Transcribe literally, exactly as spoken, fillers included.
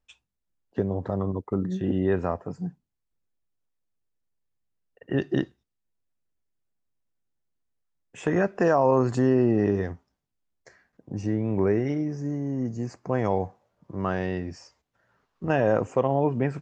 que não tá no núcleo de exatas, né? E, e cheguei a ter aulas de, de inglês e de espanhol, mas, né, foram aulas bem